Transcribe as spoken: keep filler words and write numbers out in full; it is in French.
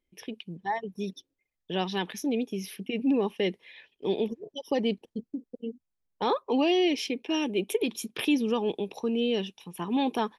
Trucs basiques. Genre, j'ai l'impression limite ils se foutaient de nous en fait. On, on faisait parfois des petits trucs. Hein? Ouais, je sais pas, des, tu sais, des petites prises où genre on, on prenait, euh, je- enfin ça remonte, hein,